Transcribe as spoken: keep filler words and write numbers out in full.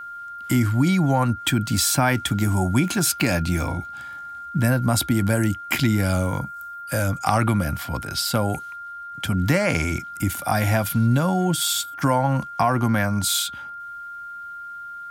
if we want to decide to give a weekly schedule, then it must be a very clear uh, argument for this. So today, if I have no strong arguments